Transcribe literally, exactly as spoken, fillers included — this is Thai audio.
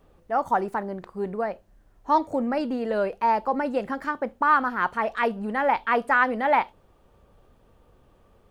แล้วก็ขอรีฟันเงินคืนด้วยห้องคุณไม่ดีเลยแอร์ก็ไม่เย็นข้างๆเป็นป้ามหาภัยไออยู่นั่นแหละไอจามอยู่นั่นแหละ